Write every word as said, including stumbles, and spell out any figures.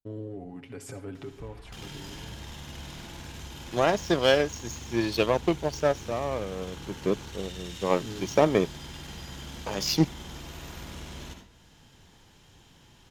ou de la cervelle de porc, tu vois? Des Ouais, c'est vrai, c'est c'est j'avais un peu pensé à ça, heu, peut-être, heu, de rajouter Mmh. ça, mais ah si